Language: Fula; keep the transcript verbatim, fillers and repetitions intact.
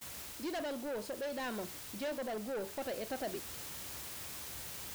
ɗiɗaɓal goo so ɓeydama jeegobal goo fota e tataɓe